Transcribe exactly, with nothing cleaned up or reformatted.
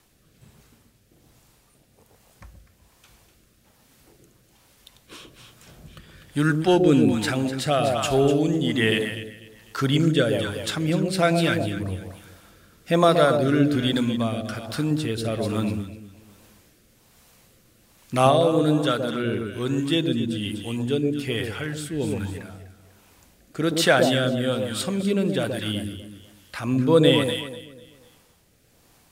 율법은 장차 좋은 일의 그림자여 참 형상이 아니므로 해마다 늘 드리는 바 같은 제사로는 나아오는 자들을 언제든지 온전케 할 수 없느니라. 그렇지 아니하면 섬기는 자들이 단번에